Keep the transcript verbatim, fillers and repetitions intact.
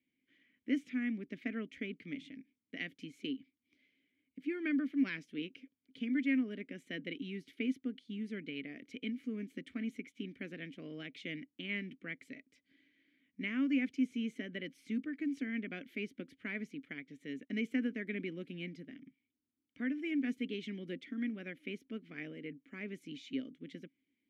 this time with the Federal Trade Commission, the F T C. If you remember from last week, Cambridge Analytica said that it used Facebook user data to influence the twenty sixteen presidential election and Brexit. Now the F T C said that it's super concerned about Facebook's privacy practices, and they said that they're going to be looking into them. Part of the investigation will determine whether Facebook violated Privacy Shield, which is a